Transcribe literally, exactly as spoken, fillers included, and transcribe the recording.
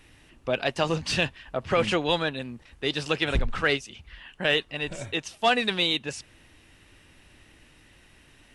but I tell them to approach a woman, and they just look at me like I'm crazy, right? And it's it's funny to me, this